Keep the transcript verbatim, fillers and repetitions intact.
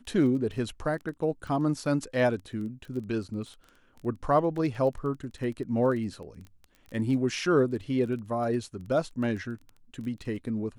Two, that his practical, common-sense attitude to the business would probably help her to take it more easily, and he was sure that he had advised the best measure to be taken with